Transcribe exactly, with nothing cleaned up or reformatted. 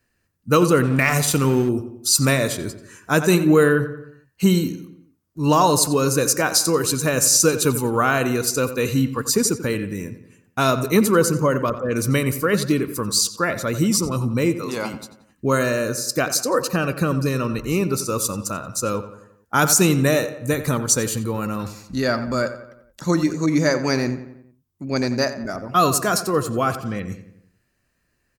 Those are national smashes. I think where he lost was that Scott Storch just has such a variety of stuff that he participated in. Uh, the interesting part about that is Mannie Fresh did it from scratch. Like, he's the one who made those yeah. beats. Whereas Scott Storch kind of comes in on the end of stuff sometimes. So I've seen that that conversation going on. Yeah, but who you who you had winning winning that battle? Oh, Scott Storch watched Mannie.